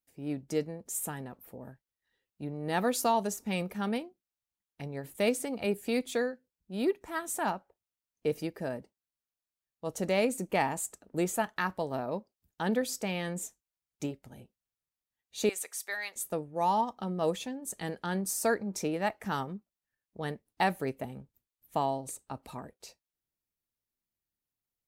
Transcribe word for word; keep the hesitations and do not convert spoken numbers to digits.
you didn't sign up for. You never saw this pain coming, and you're facing a future you'd pass up if you could. Well, today's guest, Lisa Appelo, understands deeply. She's experienced the raw emotions and uncertainty that come when everything falls apart.